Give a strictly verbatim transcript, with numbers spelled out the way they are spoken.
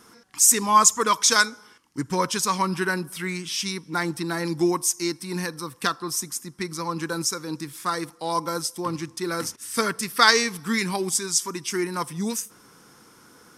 Simos production, we purchased one hundred three sheep, ninety-nine goats, eighteen heads of cattle, sixty pigs, one hundred seventy-five augers, two hundred tillers, thirty-five greenhouses for the training of youth.